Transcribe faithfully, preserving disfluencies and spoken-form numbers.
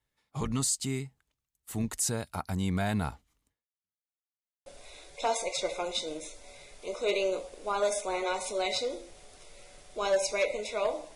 Hodnosti, funkce a ani jména. Plus extra functions, including wireless LAN isolation, wireless rate control,